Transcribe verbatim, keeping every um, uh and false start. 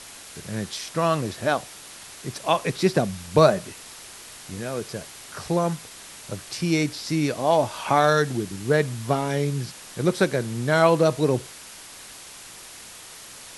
and it's strong as hell. It's all, it's just a bud, you know. It's a clump of T H C, all hard with red vines. It looks like a gnarled up little